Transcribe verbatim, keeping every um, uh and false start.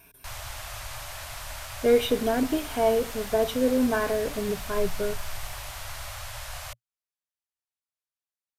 There should not be hay or vegetable matter in the fibre.